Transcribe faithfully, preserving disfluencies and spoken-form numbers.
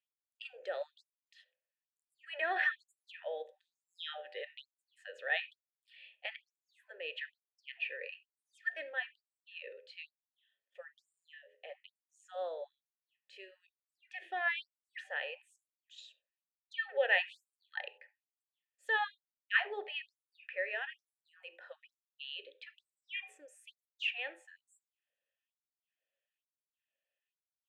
Indulgent. We know how such old, loved indulgences, right? And it's the major century. It's within my view to forgive and console, to defy sights, do what I like. So I will be periodically poking aid to plant some seed chances.